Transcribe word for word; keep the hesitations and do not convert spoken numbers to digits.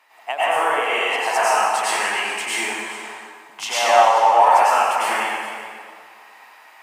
ever is has an opportunity to gel or has an opportunity